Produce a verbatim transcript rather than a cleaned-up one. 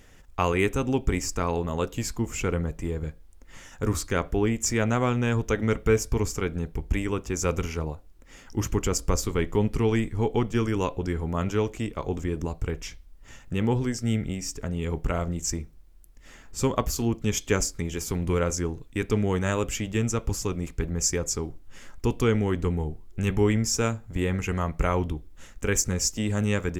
A lietadlo pristálo na letisku v Šeremetieve. Ruská polícia Navalného takmer bezprostredne po prílete zadržala. Už počas pasovej kontroly ho oddelila od jeho manželky a odviedla preč. Nemohli s ním ísť ani jeho právnici. Som absolútne šťastný, že som dorazil. Je to môj najlepší deň za posledných päť mesiacov. Toto je môj domov. Nebojím sa, viem, že mám pravdu. Trestné stíhania vedia